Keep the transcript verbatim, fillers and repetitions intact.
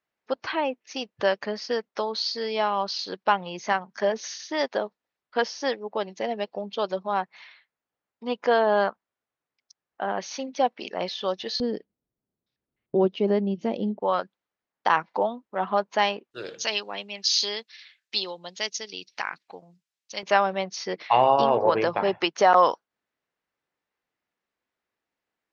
不太记得，可是都是要十磅以上。可是的，可是如果你在那边工作的话，那个呃性价比来说，就是我觉得你在英国打工，然后在对，在外面吃，比我们在这里打工，在在外面吃，英哦，我国的会明白。比较